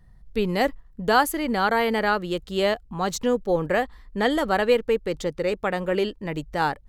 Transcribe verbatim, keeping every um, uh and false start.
பின்னர் தாசரி நாராயண ராவ் இயக்கிய மஜ்னு போன்ற நல்ல வரவேற்பைப் பெற்ற திரைப்படங்களில் நடித்தார்.